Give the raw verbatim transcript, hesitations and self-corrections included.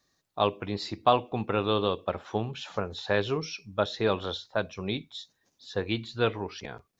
El principal comprador de perfums francesos va ser els Estats Units, seguits de Rússia.